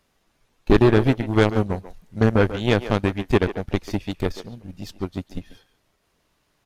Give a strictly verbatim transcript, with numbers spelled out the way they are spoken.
Quel est l'avis du Gouvernement ? Même avis afin d'éviter la complexification du dispositif.